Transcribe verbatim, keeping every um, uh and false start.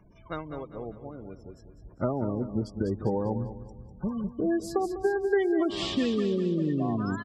I don't know what the whole point of this is. I don't know, this decorum. There's some vending machine!